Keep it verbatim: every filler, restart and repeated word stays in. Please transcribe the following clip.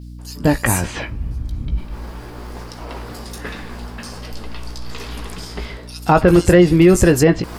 da casa. Ah, tá no três mil trezentos